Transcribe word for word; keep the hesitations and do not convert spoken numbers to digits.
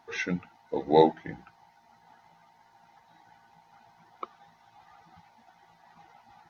portion of Woking.